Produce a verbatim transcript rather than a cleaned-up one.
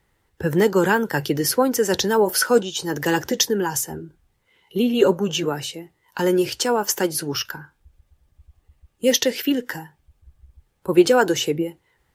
Pewnego ranka, kiedy słońce zaczynało wschodzić nad galaktycznym lasem, Lili obudziła się, ale nie chciała wstać z łóżka. Jeszcze chwilkę, powiedziała do siebie,